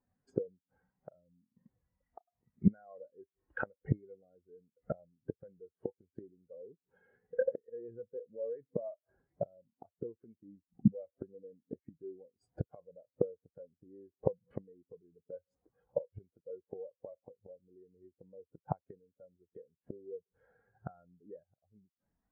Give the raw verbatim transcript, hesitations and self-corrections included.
system. Um, now that is kind of penalising um, defenders for conceding goals. It is a bit worried, but um, I still think he's worth bringing in if you do want to cover that Spurs defence. He is, probably, for me, probably the best option to go for at five point five million. He's the most attacking in terms of getting forward. And yeah, I think